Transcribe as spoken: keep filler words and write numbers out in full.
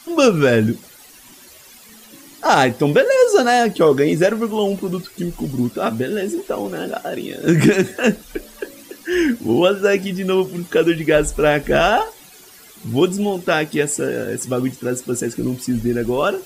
velho. Ah, então beleza, né? Aqui, ó, ganhei zero vírgula um produto químico bruto. Ah, beleza então, né, galerinha? Vou passar aqui de novo o purificador de gases pra cá. Vou desmontar aqui essa, esse bagulho de trás espaciais que eu não preciso dele agora.